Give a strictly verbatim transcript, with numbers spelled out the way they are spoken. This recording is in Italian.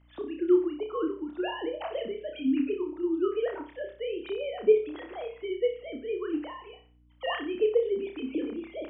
Subito dopo il decollo culturale avrebbe facilmente concluso che la nostra specie era destinata a essere per sempre egualitaria, tranne che per le distinzioni di sesso